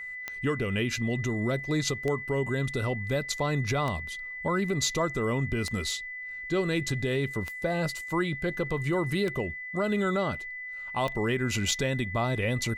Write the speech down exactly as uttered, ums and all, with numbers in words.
Your donation will directly support programs to help vets find jobs or even start their own business. Donate today for fast, free pickup of your vehicle, running or not. Operators are standing by to answer